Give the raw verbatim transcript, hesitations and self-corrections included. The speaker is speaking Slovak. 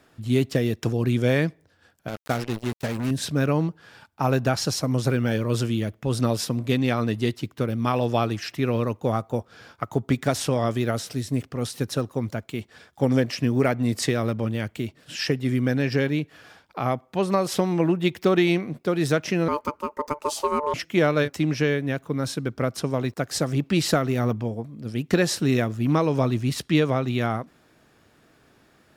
dieťa je tvorivé, každé dieťa iným smerom, ale dá sa samozrejme aj rozvíjať. Poznal som geniálne deti, ktoré malovali v štyroch rokoch ako, ako Picasso a vyrastli z nich proste celkom takí konvenční úradníci alebo nejakí šediví manažéri. A poznal som ľudí, ktorí, ktorí začínali také myšky, ale tým, že nejako na sebe pracovali, tak sa vypísali alebo vykresli a vymalovali, vyspievali a